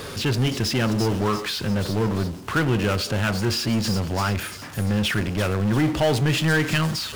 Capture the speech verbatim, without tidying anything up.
It's just neat to see how the Lord works and that the Lord would privilege us to have this season of life and ministry together. When you read Paul's missionary accounts,